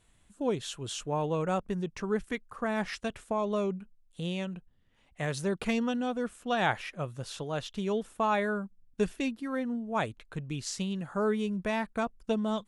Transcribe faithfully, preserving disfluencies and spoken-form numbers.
voice was swallowed up in the terrific crash that followed, and, as there came another flash of the celestial fire, the figure in white could be seen hurrying back up the Mount